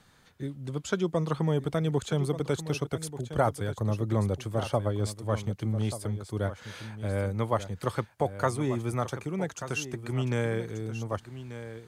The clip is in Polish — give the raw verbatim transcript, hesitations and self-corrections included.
Wyprzedził pan trochę moje pytanie, bo chciałem zapytać też o tę współpracę, jak ona wygląda. Czy Warszawa jest właśnie tym miejscem, które no właśnie trochę pokazuje i wyznacza kierunek, czy też te gminy, no właśnie,